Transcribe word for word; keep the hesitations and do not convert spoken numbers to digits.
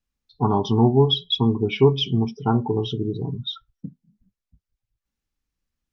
En els núvols són gruixuts mostrant colors grisencs.